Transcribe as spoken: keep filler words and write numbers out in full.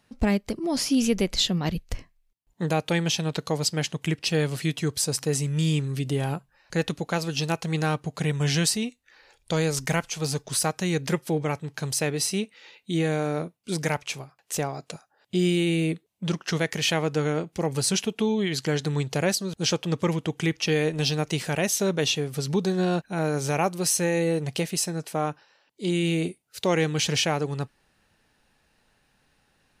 правите, може да си изядете шамарите. Да, той имаше едно такова смешно клипче в YouTube с тези мим видеа, където показват жената минава покрай мъжа си, той я сграбчва за косата и я дръпва обратно към себе си и я сграбчва цялата. И друг човек решава да пробва същото и изглежда му интересно, защото на първото клипче на жената й хареса, беше възбудена, зарадва се, накефи се на това и втория мъж решава да го направи.